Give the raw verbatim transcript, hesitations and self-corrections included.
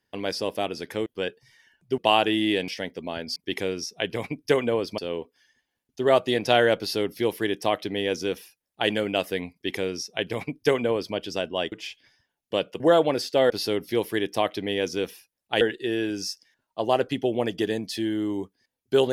on myself out as a coach, but the body and strength of minds, because I don't don't know as much. So throughout the entire episode, feel free to talk to me as if I know nothing, because I don't don't know as much as I'd like. But the, where I want to start episode, feel free to talk to me as if I is a lot of people want to get into building